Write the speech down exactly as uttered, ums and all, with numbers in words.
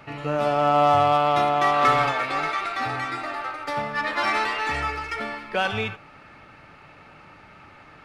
Kali